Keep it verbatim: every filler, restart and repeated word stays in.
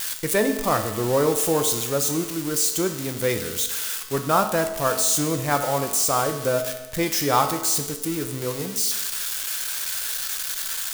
If any part of the royal forces resolutely withstood the invaders, would not that part soon have on its side the patriotic sympathy of millions?